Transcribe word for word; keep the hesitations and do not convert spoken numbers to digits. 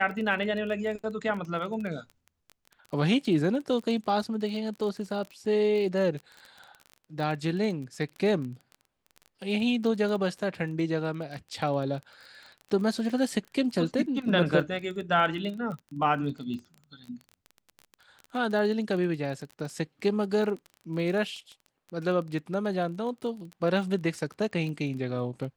चार दिन आने जाने में लग जाएगा तो क्या मतलब है घूमने का। वही चीज है ना, तो कहीं पास में देखेंगे तो उस हिसाब से इधर दार्जिलिंग सिक्किम यही दो जगह बचता है ठंडी जगह में अच्छा वाला। तो मैं सोच रहा था सिक्किम तो चलते सिक्किम डन मतलब। करते हैं क्योंकि दार्जिलिंग ना बाद में कभी करेंगे। हाँ दार्जिलिंग कभी भी जा सकता है। सिक्किम अगर मेरा श- मतलब अब जितना मैं जानता हूँ तो बर्फ भी दिख सकता है कहीं कहीं जगहों पे।